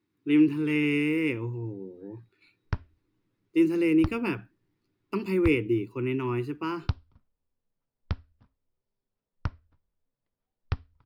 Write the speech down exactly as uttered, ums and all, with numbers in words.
ริมทะเล โอ้โฮ ริมทะเลนี่ก็แบบต้องไพรเวตสิ คนน้อย ๆ ใช่เปล่า?